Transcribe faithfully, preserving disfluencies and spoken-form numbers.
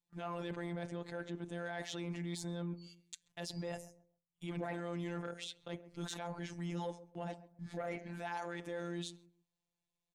not only are they bringing back the old characters, but they're actually introducing them as myth, even right. in their own universe. Like, Luke Skywalker's real. What? Right. That right there is